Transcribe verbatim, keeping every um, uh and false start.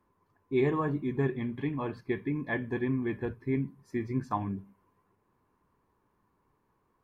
Air was either entering or escaping at the rim with a thin, sizzing sound.